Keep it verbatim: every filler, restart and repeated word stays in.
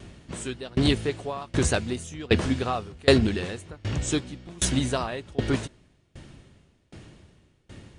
Ce dernier fait croire que sa blessure est plus grave qu'elle ne l'est, ce qui pousse Lisa à être au petit.